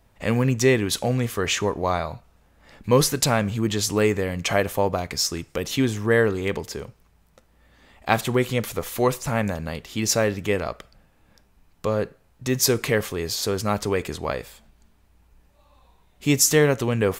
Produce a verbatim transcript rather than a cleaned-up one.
And when he did, it was only for a short while. Most of the time, he would just lay there and try to fall back asleep, but he was rarely able to. After waking up for the fourth time that night, he decided to get up, but did so carefully so as not to wake his wife. He had stared out the window